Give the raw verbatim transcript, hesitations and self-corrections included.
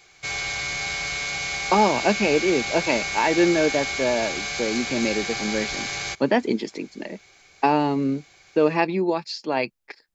Oh, okay, it is. Okay, I didn't know that the the U K made a different version, but that's interesting to know. Um, so have you watched like